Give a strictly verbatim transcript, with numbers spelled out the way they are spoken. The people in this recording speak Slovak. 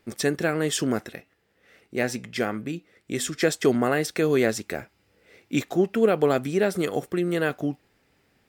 v centrálnej Sumatre. Jazyk Jambi je súčasťou malajského jazyka. Ich kultúra bola výrazne ovplyvnená